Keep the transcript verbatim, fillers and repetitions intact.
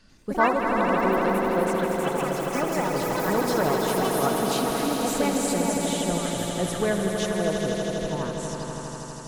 With all the probabilities close to the as where her childhood had passed.